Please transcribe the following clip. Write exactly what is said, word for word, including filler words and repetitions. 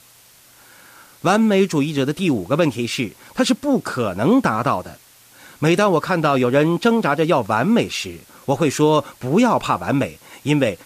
完美主义者的第五个问题是，它是不可能达到的。每当我看到有人挣扎着要完美时，我会说不要怕完美，因为